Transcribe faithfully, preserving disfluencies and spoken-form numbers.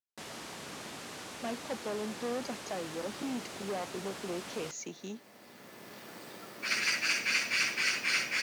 Mae pobl yn dod ata i o hyd i ofyn o ble ces i hi.